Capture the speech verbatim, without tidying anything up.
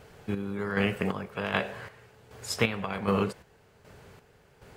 or anything like that. Standby modes.